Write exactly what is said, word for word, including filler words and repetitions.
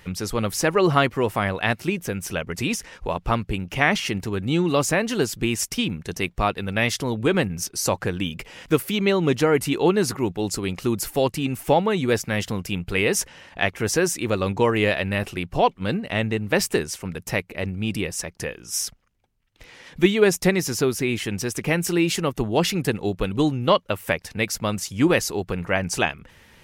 is one of several high-profile athletes and celebrities who are pumping cash into a new Los Angeles-based team to take part in the National Women's Soccer League. The female majority owners group also includes fourteen former U S national team players, actresses Eva Longoria and Natalie Portman, and investors from the tech and media sectors. The U S Tennis Association says the cancellation of the Washington Open will not affect next month's U S Open Grand Slam.